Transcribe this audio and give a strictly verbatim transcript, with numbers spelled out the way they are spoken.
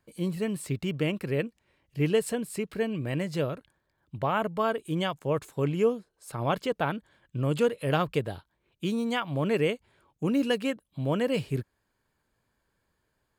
ᱤᱧᱨᱮᱱ ᱥᱤᱴᱤᱵᱮᱝᱠ ᱨᱮᱱ ᱨᱤᱞᱮᱥᱚᱱᱥᱤᱯ ᱨᱮᱱ ᱢᱚᱱᱮᱡᱟᱨ ᱵᱟᱨ ᱵᱟᱨ ᱤᱧᱟᱹᱜ ᱯᱳᱨᱴᱯᱷᱳᱞᱤᱭᱳ ᱥᱟᱶᱟᱨ ᱪᱮᱛᱟᱱ ᱱᱚᱡᱚᱨ ᱮᱲᱟᱣ ᱠᱮᱫᱟ ᱾ ᱤᱧ ᱤᱧᱟᱹᱜ ᱢᱚᱱᱮᱨᱮ ᱩᱱᱤ ᱞᱟᱹᱜᱤᱫ ᱢᱚᱱᱮᱨᱮ ᱦᱤᱨᱠᱷᱟᱹ